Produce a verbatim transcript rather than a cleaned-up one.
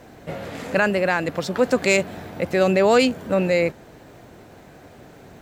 Grande, grande. Por supuesto que este, donde voy, donde